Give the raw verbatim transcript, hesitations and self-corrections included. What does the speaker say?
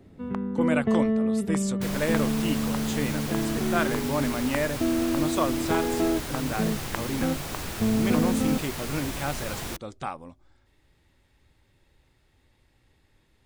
Come racconta lo stesso Keplero, Tico a cena per rispettare le buone maniere non osò alzarsi per andare a urinare, almeno non finché il padrone di casa era seduto al tavolo.